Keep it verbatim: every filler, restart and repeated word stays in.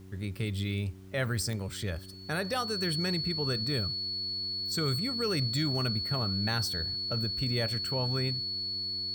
for E K G every single shift, and I doubt that there's many people that do. So if you really do want to become a master of the pediatric twelve lead,